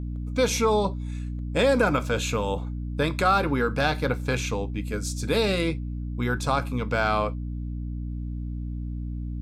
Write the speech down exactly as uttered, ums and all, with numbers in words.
official and unofficial. Thank God we are back at official, because today we are talking about